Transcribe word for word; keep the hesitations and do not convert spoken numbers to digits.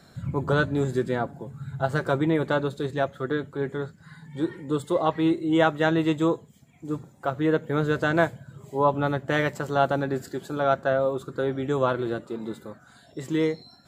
वो गलत न्यूज़ देते हैं आपको। ऐसा कभी नहीं होता है दोस्तों, इसलिए आप छोटे क्रिएटर्स जो दोस्तों आप ये ये आप जान लीजिए, जो जो काफ़ी ज़्यादा फेमस रहता है ना, वो अपना ना टैग अच्छा से लगाता है ना डिस्क्रिप्शन लगाता है, और उसको तभी वीडियो वायरल हो जाती है दोस्तों। इसलिए